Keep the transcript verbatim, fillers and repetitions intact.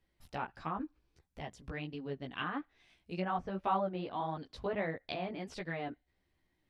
dot com. That's Brandy with an I. You can also follow me on Twitter and Instagram